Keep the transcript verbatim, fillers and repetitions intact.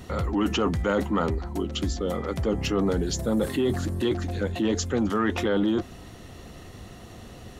uh, Richard Bergman, which is a, a Dutch journalist, and he, ex he, ex he explained very clearly